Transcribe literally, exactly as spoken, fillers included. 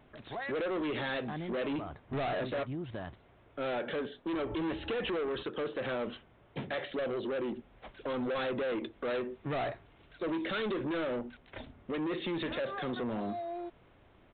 whatever we had ready. Right. So, use that. Because, uh, you know, in the schedule, we're supposed to have X levels ready on Y date, right? Right. So we kind of know when this user test comes along,